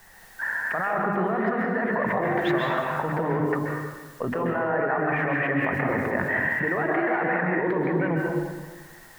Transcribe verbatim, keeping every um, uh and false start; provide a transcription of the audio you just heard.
فانا كنت صغير في ابتدائي فخفت بصراحه، خفت من القطه، قلت لهم لا يا جدعان مش مش هينفع كده وبتاع. دلوقتي لا بحب القطط جدا